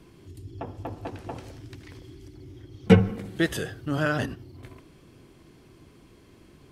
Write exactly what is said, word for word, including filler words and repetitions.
Bitte, nur herein.